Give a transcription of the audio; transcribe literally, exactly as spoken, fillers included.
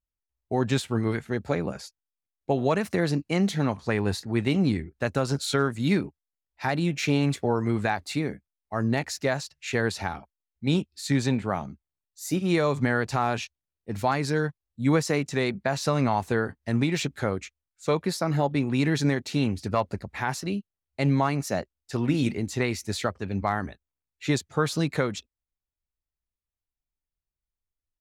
or just remove it from your playlist. But what if there's an internal playlist within you that doesn't serve you? How do you change or remove that tune? Our next guest shares how. Meet Susan Drumm, C E O of Meritage, advisor, U S A Today bestselling author, and leadership coach focused on helping leaders and their teams develop the capacity and mindset to lead in today's disruptive environment. She has personally coached